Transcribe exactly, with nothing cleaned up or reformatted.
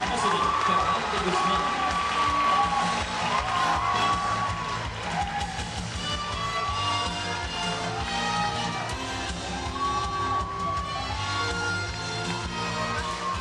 Fernando Guzmán.